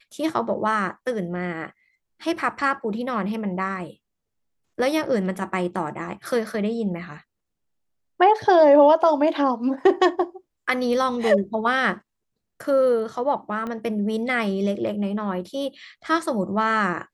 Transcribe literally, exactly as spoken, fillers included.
ที่เขาบอกว่าตื่นมาให้พับผ้าปูที่นอนให้มันได้แล้วอย่างอื่นมันจะไปต่อได้เคยเคยได้ยินไหมคะไม่เคยเพราะว่าตองไม่ทำ อันนี้ลองดูเพราะว่าคือเขาบอกว่ามันเป็นวินัยเล็กๆน้อยๆที่ถ้าสมมติว่า